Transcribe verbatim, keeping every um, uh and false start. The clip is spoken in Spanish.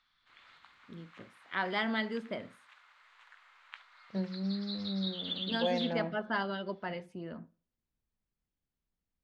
Y pues, hablar mal de ustedes. Mm, No sé si te ha bueno, pasado algo parecido.